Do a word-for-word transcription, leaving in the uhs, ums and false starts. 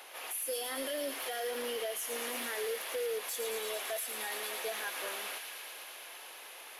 Se han registrado migraciones al este de China y ocasionalmente a Japón.